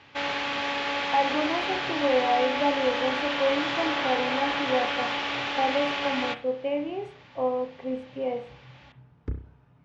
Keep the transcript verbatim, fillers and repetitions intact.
Algunas antigüedades valiosas se pueden comprar en las subastas, tales como sotebies o christies.